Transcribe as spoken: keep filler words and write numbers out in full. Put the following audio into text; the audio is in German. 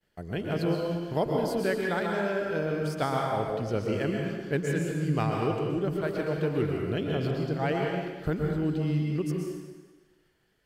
Also Robben ist so der kleine äh, Star auch dieser W M, wenn es denn Lima wird oder vielleicht ja doch der Müller. Ne? Also die drei könnten so die Nutzen...